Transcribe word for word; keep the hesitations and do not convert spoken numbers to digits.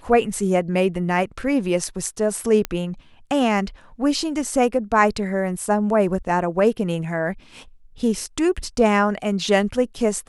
acquaintance he had made the night previous was still sleeping, and, wishing to say good-bye to her in some way without awakening her, he stooped down and gently kissed